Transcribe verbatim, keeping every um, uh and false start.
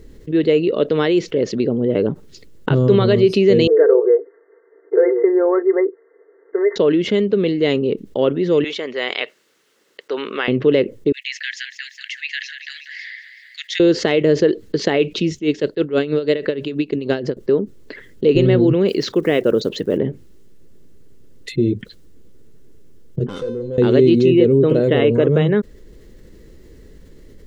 भी हो जाएगी और तुम्हारी स्ट्रेस भी कम हो जाएगा। अब तुम अगर ये चीज़ें नहीं करोगे तो इससे ये होगा कि भाई तुम्हें सॉल्यूशन तो मिल जाएंगे, और भी सॉल्यूशंस हैं। तुम माइंडफुल एक्टिविटीज़ कर सकते हो, कुछ भी कर सकते हो, कुछ साइड हसल साइड चीज़ देख सकते हो, ड्राइंग वगैरह करके भी निकाल सकते हो, लेकिन मैं बोलूँगा इसको ट्राई करो सबसे पहले। ठीक, अच्छा, अगर ये चीज़ें तुम ट्राई कर पाए ना